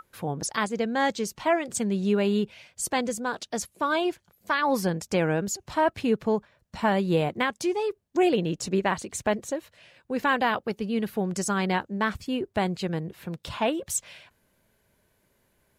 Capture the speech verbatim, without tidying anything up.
Forms. As it emerges, parents in the U A E spend as much as five thousand dirhams per pupil per year. Now, do they really need to be that expensive? We found out with the uniform designer Matthew Benjamin from Capes.